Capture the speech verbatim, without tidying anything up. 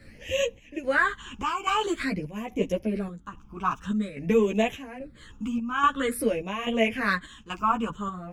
หรือว่าได้ได้เลยค่ะเดี๋ยวว่าเดี๋ยวจะไปลองตัดกุหลาบเขมรดูนะคะดีมากเลยสวยมากเลยค่ะแล้วก็เดี๋ยวพอ